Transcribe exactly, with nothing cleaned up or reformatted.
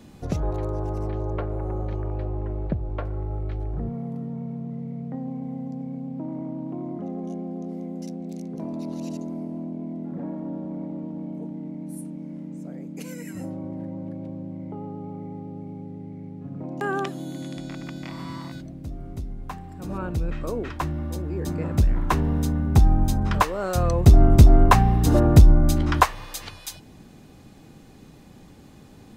Oh, oh, we are getting there. Hello.